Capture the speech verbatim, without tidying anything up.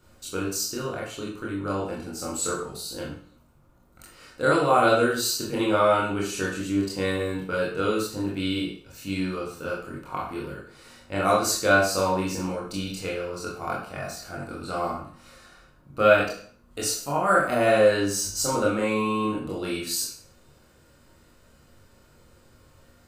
but it's still actually pretty relevant in some circles. And there are a lot of others depending on which churches you attend, but those tend to be a few of the pretty popular. And I'll discuss all these in more detail as the podcast kind of goes on. But as far as some of the main beliefs,